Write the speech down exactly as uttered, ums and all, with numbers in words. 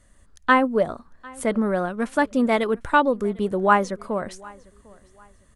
I will, said Marilla, reflecting that it would probably be the wiser course.